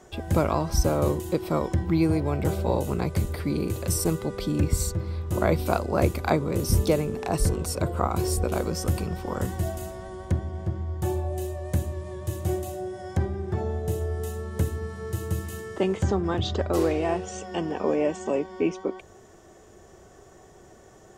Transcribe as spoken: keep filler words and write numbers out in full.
But also it felt really wonderful when I could create a simple piece where I felt like I was getting the essence across that I was looking for. Thanks so much to O A S and the O A S Life Facebook